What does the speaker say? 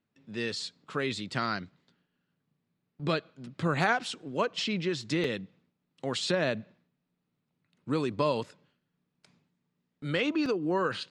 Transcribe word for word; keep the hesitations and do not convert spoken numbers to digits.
this crazy time. But perhaps what she just did or said, really both, may be the worst